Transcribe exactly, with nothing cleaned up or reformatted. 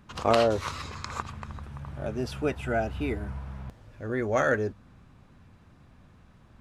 are, are this switch right here. I rewired it